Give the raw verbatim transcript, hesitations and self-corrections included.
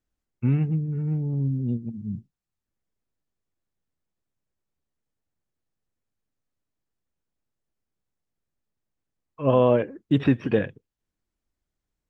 うーん。ああ、いちいちで。